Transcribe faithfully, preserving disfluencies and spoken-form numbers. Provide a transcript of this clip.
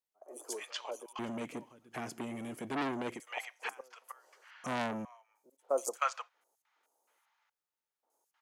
into it. Didn't even make it past being an infant. Didn't even make it make it past the birth. Um, because the